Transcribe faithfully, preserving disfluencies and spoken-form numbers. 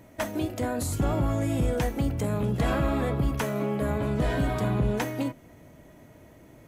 Let me down slowly, let me down, down, let me down, down, let me down, let me